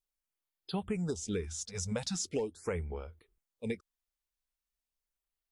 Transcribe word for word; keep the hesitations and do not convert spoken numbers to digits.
Topping this list is Metasploit Framework, an